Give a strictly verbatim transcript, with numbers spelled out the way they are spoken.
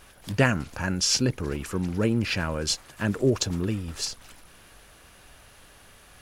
damp and slippery from rain showers and autumn leaves.